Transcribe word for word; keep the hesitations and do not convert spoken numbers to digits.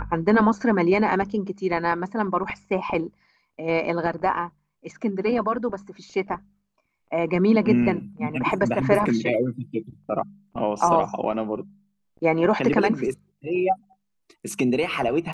عندنا مصر مليانة أماكن كتير. أنا مثلا بروح الساحل، آه، الغردقة، اسكندرية برضو بس في الشتاء، آه، جميلة جدا، امم يعني بحب بحب بحب أسافرها في اسكندريه الشتاء. قوي في الشتاء الصراحه. اه اه، الصراحه وانا برضه يعني رحت خلي كمان بالك في. باسكندريه اسكندريه حلاوتها